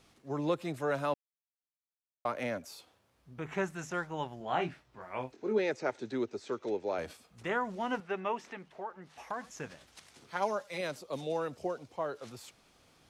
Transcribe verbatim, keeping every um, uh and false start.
We're looking for a helmet. Uh, ants. Because the circle of life, bro. What do ants have to do with the circle of life? They're one of the most important parts of it. How are ants a more important part of the